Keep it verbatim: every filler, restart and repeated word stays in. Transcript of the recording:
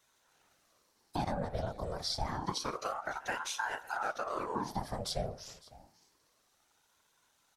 Era una vila comercial de certa importància i no tenia murs defensius.